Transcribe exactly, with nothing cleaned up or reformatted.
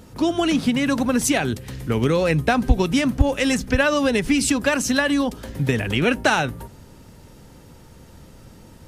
Cómo el ingeniero comercial logró en tan poco tiempo el esperado beneficio carcelario de la libertad.